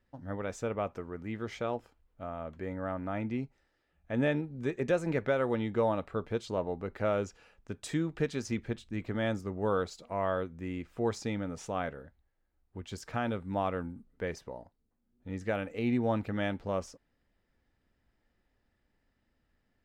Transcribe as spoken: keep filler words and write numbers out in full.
Remember what I said about the reliever shelf uh, being around ninety? And then th- it doesn't get better when you go on a per pitch level, because the two pitches he pitched, he commands the worst are the four seam and the slider, which is kind of modern baseball. And he's got an eighty-one command plus.